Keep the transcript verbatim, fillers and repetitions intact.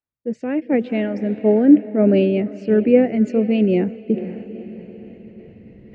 The Sci-Fi channels in Poland, Romania, Serbia and Slovenia began